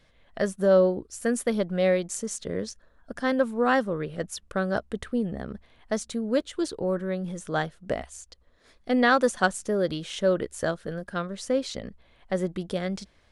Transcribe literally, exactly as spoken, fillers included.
as though, since they had married sisters, a kind of rivalry had sprung up between them as to which was ordering his life best. And now this hostility showed itself in the conversation, as it began to